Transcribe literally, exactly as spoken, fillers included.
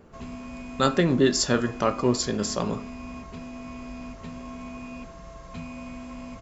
Nothing beats having Tacos in the summer.